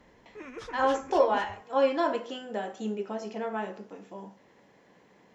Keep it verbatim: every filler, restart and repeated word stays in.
I was told what oh you not making the team because you cannot run your two point four